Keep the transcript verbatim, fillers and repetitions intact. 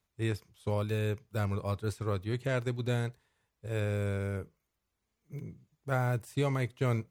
یه سوال در مورد آدرس رادیو کرده بودن. بعد سیامک جان